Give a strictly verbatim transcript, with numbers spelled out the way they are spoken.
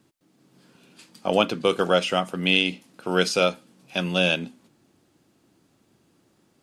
I want to book a restaurant for me, Carissa, and Lynn.